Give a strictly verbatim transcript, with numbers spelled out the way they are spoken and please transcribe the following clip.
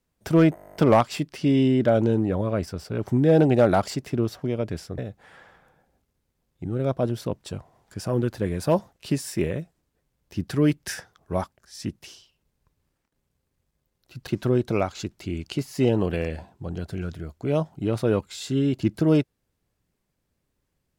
디트로이트 락시티라는 영화가 있었어요. 국내에는 그냥 락시티로 소개가 됐었는데 이 노래가 빠질 수 없죠. 그 사운드 트랙에서 키스의 디트로이트 락시티. 디트로이트 락시티, 키스의 노래 먼저 들려드렸고요. 이어서 역시 디트로이트